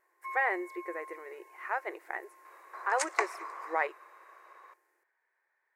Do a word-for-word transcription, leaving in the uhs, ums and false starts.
friends, because I didn't really have any friends, I would just write